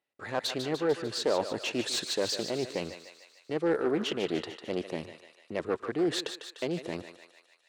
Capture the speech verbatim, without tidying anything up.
Perhaps he never himself achieved success in anything, never originated anything, never produced anything.